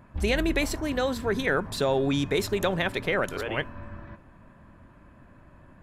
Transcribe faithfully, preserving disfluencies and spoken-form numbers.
The enemy basically knows we're here, so we basically don't have to care at this Ready. point.